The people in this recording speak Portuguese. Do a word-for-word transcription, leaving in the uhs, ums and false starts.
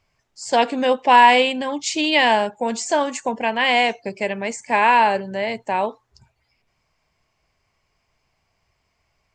Só que o meu pai não tinha condição de comprar na época, que era mais caro, né, e tal.